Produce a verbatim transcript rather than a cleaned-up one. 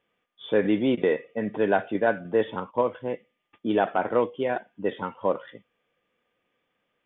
Se divide entre la ciudad de San Jorge y la parroquia de San Jorge.